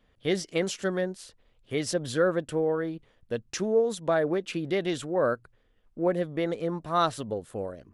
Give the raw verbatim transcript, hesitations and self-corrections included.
His instruments, his observatory, the tools by which he did his work would have been impossible for him.